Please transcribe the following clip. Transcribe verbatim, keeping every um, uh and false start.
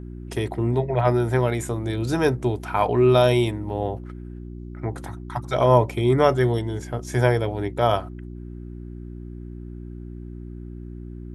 이렇게 공동으로 하는 생활이 있었는데 요즘엔 또 다 온라인 뭐, 뭐 다 각자 어, 개인화되고 있는 세, 세상이다 보니까